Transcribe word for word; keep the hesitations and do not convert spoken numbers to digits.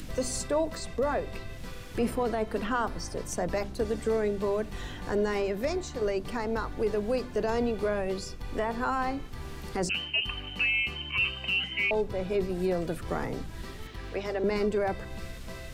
The stalks broke before they could harvest it, so back to the drawing board, and they eventually came up with a wheat that only grows that high, has all the heavy yield of grain. We had a man do our